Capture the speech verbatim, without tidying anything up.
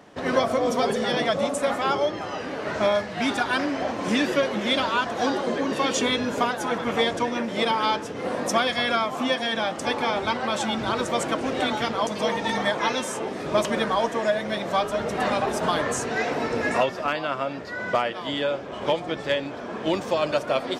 Über fünfundzwanzigjähriger Diensterfahrung, äh, biete an Hilfe in jeder Art rund um Unfallschäden, Fahrzeugbewertungen, jeder Art, Zweiräder, Vierräder, Trecker, Landmaschinen, alles was kaputt gehen kann, auch solche Dinge mehr. Alles, was mit dem Auto oder irgendwelchen Fahrzeugen zu tun hat, ist meins. Aus einer Hand, bei dir, kompetent und vor allem, das darf ich